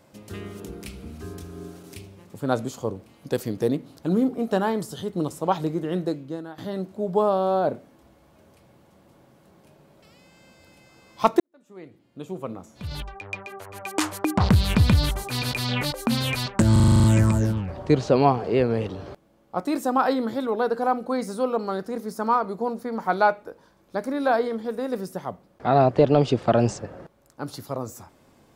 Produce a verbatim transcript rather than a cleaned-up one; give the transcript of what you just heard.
وفي ناس بيشخروا، انت فهمتني؟ المهم انت نايم صحيت من الصباح لقيت عندك جناحين كبار. حطيت تمشي وين؟ نشوف الناس. اطير سماء اي محل. اطير سماء اي محل، والله ده كلام كويس. الزول لما يطير في السماء بيكون في محلات، لكن الا اي محل ده اللي في السحاب. انا اطير نمشي في فرنسا. امشي فرنسا.